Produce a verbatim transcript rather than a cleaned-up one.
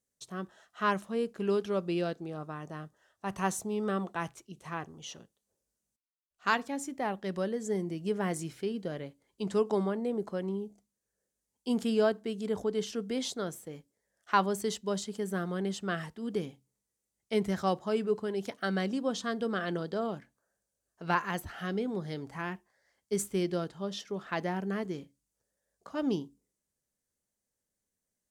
داشتم حرفهای کلود را به یاد می آوردم و تصمیمم قطعی تر می شد. هر کسی در قبال زندگی وظیفه‌ای داره. اینطور گمان نمی کنید؟ اینکه یاد بگیره خودش رو بشناسه. حواسش باشه که زمانش محدوده. انتخاب‌هایی بکنه که عملی باشند و معنادار. و از همه مهمتر استعدادهاش رو هدر نده. کامی